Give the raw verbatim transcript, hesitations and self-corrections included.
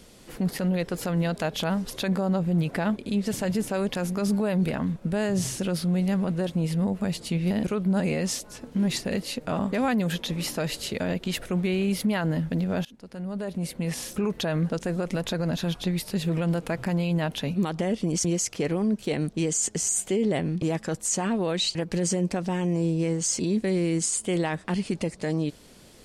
funkcjonuje to, co mnie otacza, z czego ono wynika i w zasadzie cały czas go zgłębiam. Bez zrozumienia modernizmu właściwie trudno jest myśleć o działaniu rzeczywistości, o jakiejś próbie jej zmiany, ponieważ to ten modernizm jest kluczem do tego, dlaczego nasza rzeczywistość wygląda tak, a nie inaczej. Modernizm jest kierunkiem, jest stylem. Jako całość reprezentowany jest i w stylach architektonicznych,